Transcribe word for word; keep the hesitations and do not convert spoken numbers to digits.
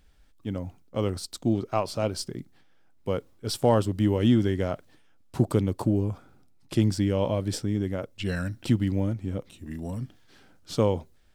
you know, other schools outside of state. But as far as with B Y U, they got Puka Nacua, Kingsley, obviously. They got Jaron. Q B one, yep. Q B one. So